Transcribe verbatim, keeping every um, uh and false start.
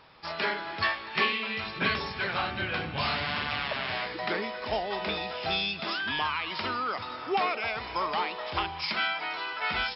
He's Mister Hundred and One. They call me Heath Miser. Whatever I touch